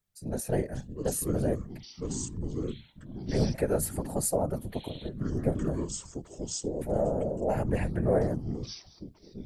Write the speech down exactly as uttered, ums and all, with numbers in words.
ناس رايقة، ناس مزاج. ناس مزاج. ليهم كده صفات خاصة وعادات وتقاليد ليهم جامدة. كده صفات خاصة وعادات وتقاليد فالواحد بيحب الروايات. جامدة.